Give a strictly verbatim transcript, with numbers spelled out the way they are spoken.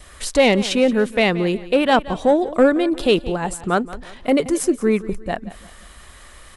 Stan, she and her family ate up a whole ermine cape last month, and it disagreed with them.